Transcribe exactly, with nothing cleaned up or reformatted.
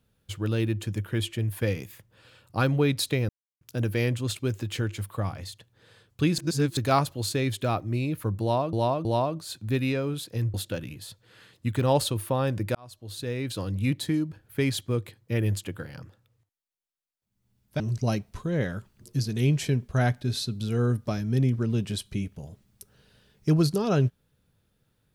related to the Christian faith. I'm Wade Stanley, an evangelist with the Church of Christ. Please visit the gospel saves dot me for blog, blog, blogs, videos, and studies. You can also find The Gospel Saves on YouTube, Facebook, and Instagram. Like prayer is an ancient practice observed by many religious people. It was not uncommon